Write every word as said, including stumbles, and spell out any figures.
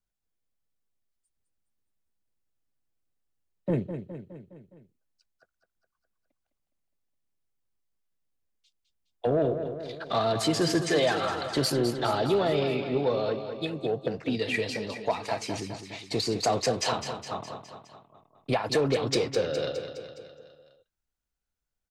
嗯嗯嗯嗯嗯嗯。哦，呃，其实是这样啊，就是啊、呃因为如果英国本地的学生的话，他其实就是照正常啊亚洲了解的